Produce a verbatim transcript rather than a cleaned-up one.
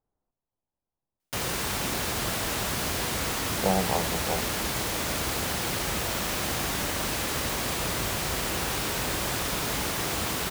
فاهم قصدك اه.